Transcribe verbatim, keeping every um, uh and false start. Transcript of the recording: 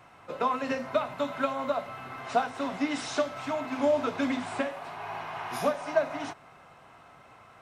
Dans l'Eden Park d'Auckland, face au vice-champion du monde deux mille sept, voici l'affiche.